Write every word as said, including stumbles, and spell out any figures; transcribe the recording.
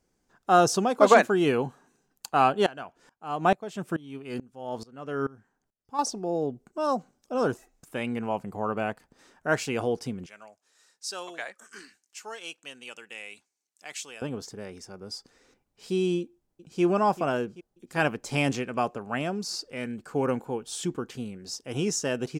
Uh, so my question oh, for you, uh, yeah, no, uh, my question for you involves another possible, well, another thing involving quarterback, or actually a whole team in general. So okay. Troy Aikman the other day, actually, I think it was today he said this, he he went off on a kind of a tangent about the Rams and quote-unquote super teams, and he said that he